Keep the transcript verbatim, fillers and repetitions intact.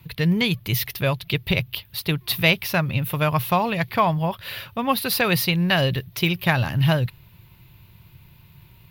Det nitiskt vårt gepäck, stod tveksam inför våra farliga kameror och måste så i sin nöd tillkalla en hög